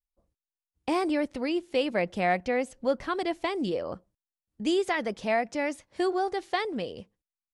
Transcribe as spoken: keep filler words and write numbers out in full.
And your three favorite characters will come and defend you. These are the characters who will defend me.